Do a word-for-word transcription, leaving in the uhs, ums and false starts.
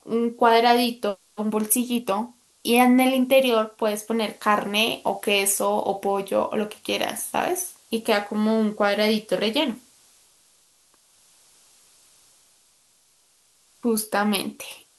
un cuadradito, un bolsillito, y en el interior puedes poner carne o queso o pollo o lo que quieras, ¿sabes? Y queda como un cuadradito relleno. Justamente.